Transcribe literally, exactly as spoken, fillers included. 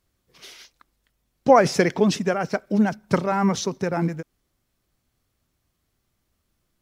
può essere considerata una trama sotterranea.